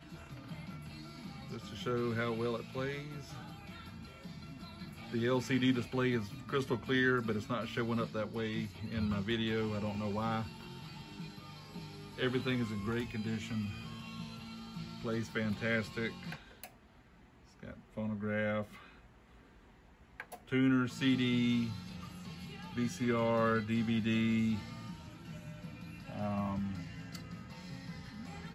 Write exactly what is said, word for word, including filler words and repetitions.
just to show how well it plays. The L C D display is crystal clear, but it's not showing up that way in my video. I don't know why. Everything is in great condition. Plays fantastic. It's got phonograph, tuner, C D, V C R, D V D. Um,